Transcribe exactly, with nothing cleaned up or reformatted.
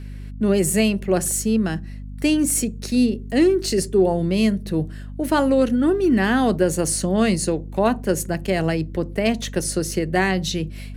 No exemplo acima, tem-se que, antes do aumento, o valor nominal das ações ou cotas daquela hipotética sociedade